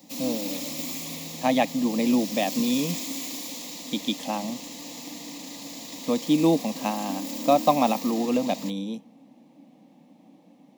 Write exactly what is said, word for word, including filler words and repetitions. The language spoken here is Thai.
เออถ้าอยากอยู่ในลูปแบบนี้อีกกี่ครั้งโดยที่ลูกของทาก็ต้องมารับรู้เรื่องแบบนี้